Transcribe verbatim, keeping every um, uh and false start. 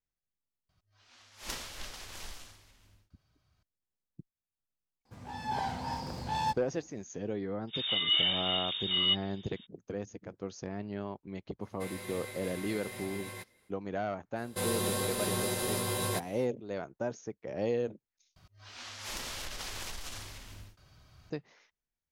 Te voy a ser sincero, yo antes cuando estaba, tenía entre trece y catorce años, mi equipo favorito era el Liverpool, lo miraba bastante, lo miré varias veces caer, levantarse, caer.